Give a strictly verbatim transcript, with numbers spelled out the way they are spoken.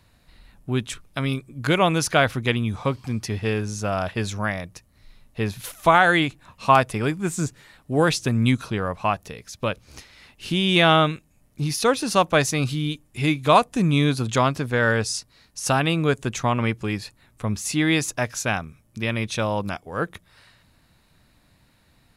Which, I mean, good on this guy for getting you hooked into his uh, his rant, his fiery hot take. Like, this is worse than nuclear of hot takes. But he um, he starts this off by saying he, he got the news of John Tavares signing with the Toronto Maple Leafs from Sirius X M, the N H L network.